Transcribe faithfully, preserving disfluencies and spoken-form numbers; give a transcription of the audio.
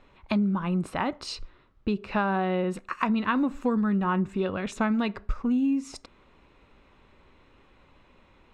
and mindset, because I mean, I'm a former non-feeler, so I'm like, please